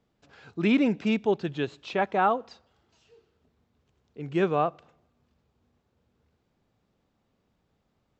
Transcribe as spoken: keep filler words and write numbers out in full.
leading people to just check out and give up.